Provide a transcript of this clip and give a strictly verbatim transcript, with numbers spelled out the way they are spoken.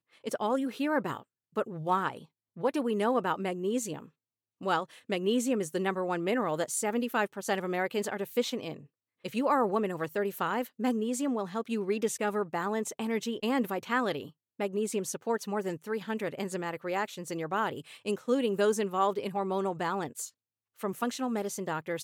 It's all you hear about. But why? What do we know about magnesium? Well, magnesium is the number one mineral that seventy-five percent of Americans are deficient in. If you are a woman over thirty-five, magnesium will help you rediscover balance, energy, and vitality. Magnesium supports more than three hundred enzymatic reactions in your body, including those involved in hormonal balance. From functional medicine doctors